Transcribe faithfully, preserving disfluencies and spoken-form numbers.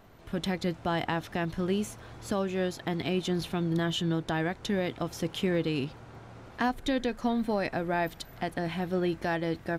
protected by Afghan police, soldiers, and agents from the National Directorate of Security. After the convoy arrived at a heavily guarded